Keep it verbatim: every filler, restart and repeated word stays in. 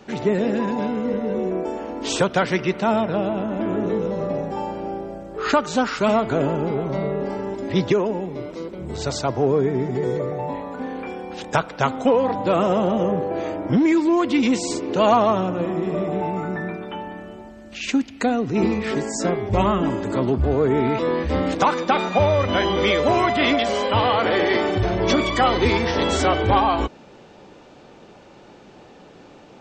Где все та же гитара, шаг за шагом ведет за собой. В такт аккордом мелодии старой чуть колышется бант голубой. В такт аккордом мелодии старой чуть колышется бант.